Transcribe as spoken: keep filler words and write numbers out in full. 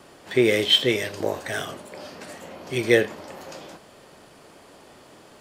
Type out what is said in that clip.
P H D and walk out. You get